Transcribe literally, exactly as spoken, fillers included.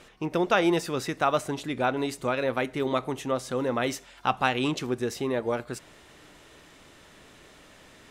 Então tá aí, né, se você tá bastante ligado na história, né, vai ter uma continuação, né, mais aparente, vou dizer assim, né, agora com essa...